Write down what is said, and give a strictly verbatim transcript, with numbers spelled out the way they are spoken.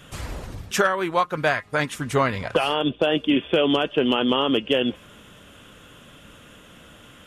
Charlie, welcome back. Thanks for joining us. Don, thank you so much. And my mom, again,